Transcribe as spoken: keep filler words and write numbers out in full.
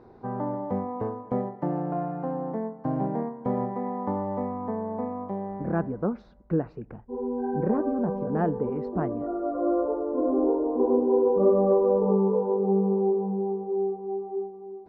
Radio dos Clásica, Radio Nacional de España.